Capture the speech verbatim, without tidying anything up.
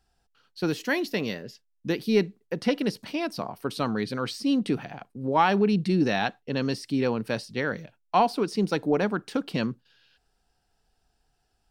So the strange thing is that he had, had taken his pants off for some reason, or seemed to have. Why would he do that in a mosquito-infested area? Also, it seems like whatever took him